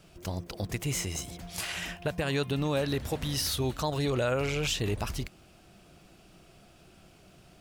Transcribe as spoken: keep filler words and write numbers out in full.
ont été saisis. La période de Noël est propice au cambriolage chez les particuliers.